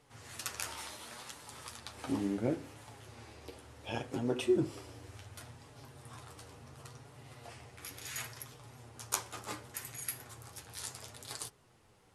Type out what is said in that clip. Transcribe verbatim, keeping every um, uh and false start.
Okay. Pack number two.